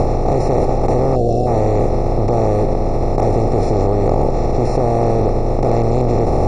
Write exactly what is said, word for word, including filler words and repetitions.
I said, I don't know why, but I think this is real. He said, but I need you to